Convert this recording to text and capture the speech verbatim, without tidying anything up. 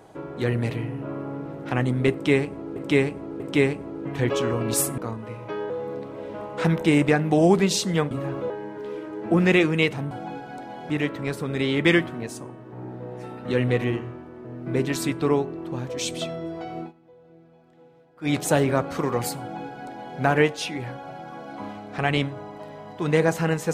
열매를 하나님 맺게 맺게 맺게 될 줄로 믿습니다. 가운데 함께 예배한 모든 심령입니다. 오늘의 은혜 단비를 통해서 오늘의 예배를 통해서 열매를 맺을 수 있도록 도와주십시오. 그 잎사귀가 푸르러서 나를 치유하고 하나님 또 내가 사는 세상